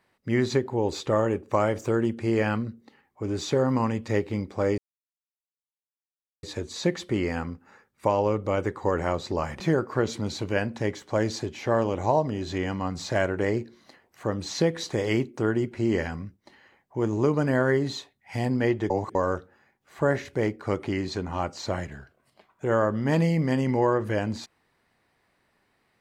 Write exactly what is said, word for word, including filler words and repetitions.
Music will start at five thirty p m with the ceremony taking place at six p m, followed by the courthouse light. The Volunteer Christmas event takes place at Charlotte Hall Museum on Saturday from six to eight thirty p m with luminaries, handmade decor, fresh-baked cookies, and hot cider. There are many, many more events